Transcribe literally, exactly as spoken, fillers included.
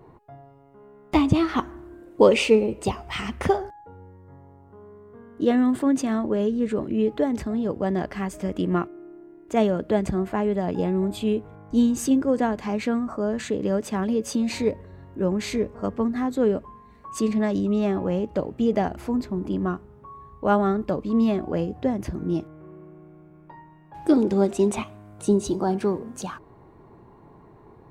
大家好，我是贾帕克。岩溶风墙为一种与断层有关的喀斯特地貌，在有断层发育的岩溶区，因新构造抬升和水流强烈侵蚀、溶蚀和崩塌作用，形成了一面为陡壁的风丛地貌，往往陡壁面为断层面。更多精彩，敬请关注贾